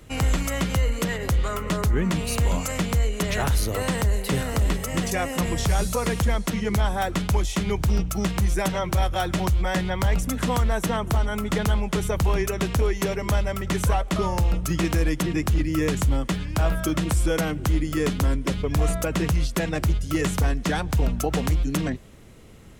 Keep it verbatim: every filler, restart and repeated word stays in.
Remix با جهزاد میچرخم با شلوار کم توی محل، ماشینو بوب بوب میزنم بغل، مطمئنم عکس میخوان ازم، فنن میگنم اون پسر وایرال توی، یار منم میگه سب کن دیگه درگیده گیری اسمم، هفتو دوست دارم گیریه من، دفعه مثبت هیچده نبی دی اس من، جمع کن بابا میدونی من